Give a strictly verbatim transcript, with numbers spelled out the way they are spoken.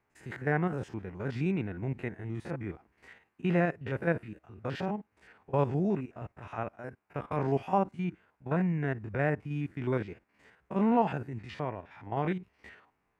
استخدام غسول الوجه من الممكن أن يسبب إلى جفاف البشرة وظهور التقرحات والندبات في الوجه. فنلاحظ انتشار الحمار